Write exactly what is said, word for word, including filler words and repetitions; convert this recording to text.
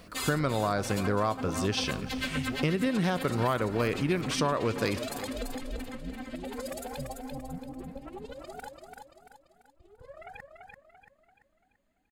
criminalizing their opposition. And it didn't happen right away. You didn't start with a